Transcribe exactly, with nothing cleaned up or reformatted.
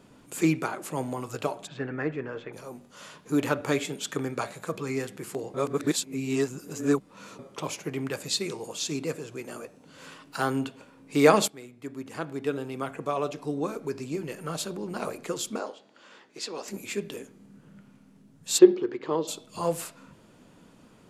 feedback from one of the doctors in a major nursing home who'd had patients coming back a couple of years before with the Clostridium difficile, or C. diff as we know it. And he asked me, did we, had we done any microbiological work with the unit? And I said, well, no, it kills smells. He said, well, I think you should do. Simply because of